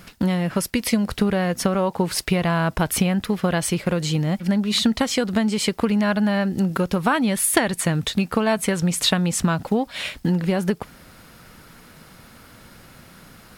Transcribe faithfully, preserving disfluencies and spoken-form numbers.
hospicjum, które co roku wspiera pacjentów oraz ich rodziny. W najbliższym czasie odbędzie się kulinarne gotowanie z sercem, czyli kolacja z mistrzami smaku. Gwiazdy